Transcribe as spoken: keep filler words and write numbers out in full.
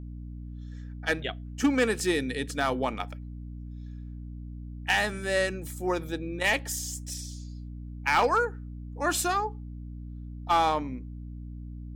And yep. two minutes in, it's now one nothing. And then for the next hour or so, um,